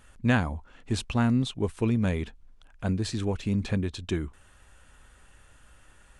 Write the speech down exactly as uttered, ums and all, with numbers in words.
Now his plans were fully made, and this is what he intended to do.